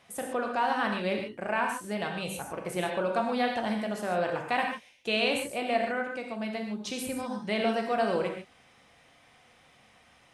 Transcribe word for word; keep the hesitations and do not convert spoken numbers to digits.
ser colocadas a nivel ras de la mesa, porque si las coloca muy alta la gente no se va a ver las caras, que es el error que cometen muchísimos de los decoradores.